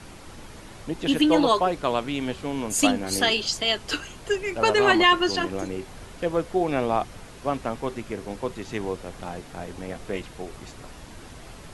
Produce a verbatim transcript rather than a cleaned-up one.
Nyt jos et ollut paikalla viime sunnuntaina, niin niin se voi kuunnella Vantaan kotikirkon kotisivulta tai, tai meidän Facebookista.